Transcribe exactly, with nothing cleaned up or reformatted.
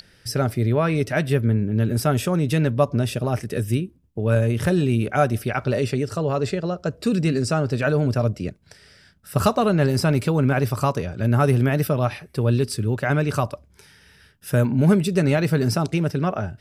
السلام في رواية يتعجب من أن الإنسان شلون يجنب بطنه الشغلات اللي تأذيه ويخلي عادي في عقله أي شيء يدخل، وهذا شيء قد تردي الإنسان وتجعله مترديا. فخطر أن الإنسان يكون معرفة خاطئة، لأن هذه المعرفة راح تولد سلوك عملي خاطئ. فمهم جدا أن يعرف الإنسان قيمة المرأة